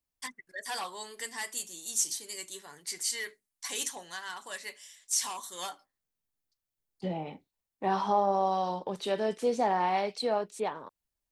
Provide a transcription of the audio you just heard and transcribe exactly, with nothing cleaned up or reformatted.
她选择她老公跟她弟弟一起去那个地方，只是陪同啊，或者是巧合。对，然后我觉得接下来就要讲。